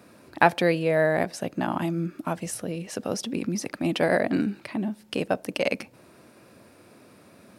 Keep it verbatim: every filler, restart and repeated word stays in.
after a year, I was like, no, I'm obviously supposed to be a music major, and kind of gave up the gig.